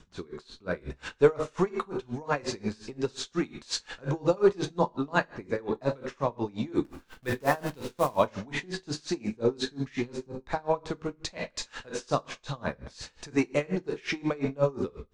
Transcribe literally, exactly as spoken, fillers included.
to explain. There are frequent risings in the streets, and although it is not likely they will ever trouble you, Madame Defarge wishes to see those whom she has the power to protect at such times, to the end that she may know them,